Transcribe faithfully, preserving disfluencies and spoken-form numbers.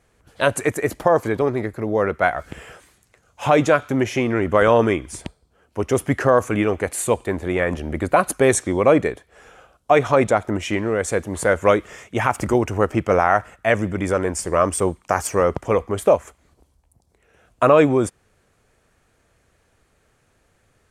It's, it's, it's perfect. I don't think I could have worded it better. Hijack the machinery by all means, but just be careful you don't get sucked into the engine, because that's basically what I did. I hijacked the machinery. I said to myself, right, you have to go to where people are. Everybody's on Instagram, so that's where I put up my stuff. And I was